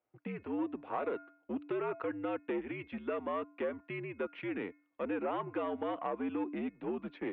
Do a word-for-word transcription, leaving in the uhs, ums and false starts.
કેમ્પ્ટી ધોધ ભારત ઉત્તરાખંડના ટેહરી જિલ્લામાં કેમ્પ્ટીની દક્ષિણે અને રામ ગામમાં આવેલો એક ધોધ છે.